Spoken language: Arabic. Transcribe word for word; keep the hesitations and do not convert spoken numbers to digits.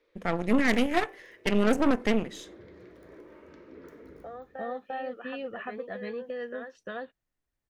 متعودين عليها المناسبة ما تتمش. اه اه فعلا، في بيبقى حبة أغاني كده لازم تشتغل